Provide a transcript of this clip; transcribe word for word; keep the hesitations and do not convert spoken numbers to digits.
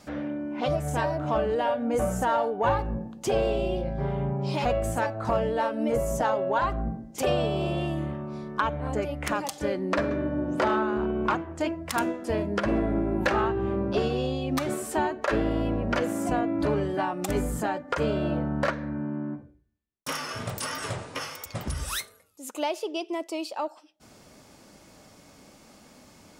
Hexacollamissawati, Hexacollamissawati. Atte katte nuva, atte katte nuva. E missa di, missa dulla, missa di. Das gleiche geht natürlich auch